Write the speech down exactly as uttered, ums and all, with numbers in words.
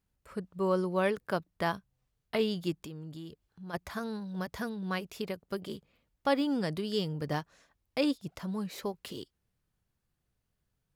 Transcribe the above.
Football world ꯀꯞꯇ ꯑꯩꯒꯤ ꯇꯤꯝꯒꯤ ꯃꯊꯪ ꯃꯊꯪ ꯃꯥꯏꯊꯤꯔꯛꯄꯒꯤ ꯄꯔꯤꯡ ꯑꯗꯨ ꯌꯦꯡꯕꯗ ꯑꯩꯒꯤ ꯊꯝꯃꯣꯏ ꯁꯣꯛꯈꯤ ꯫